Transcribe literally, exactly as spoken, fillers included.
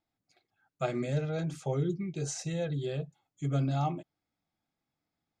Bei mehreren Folgen der Serie übernahm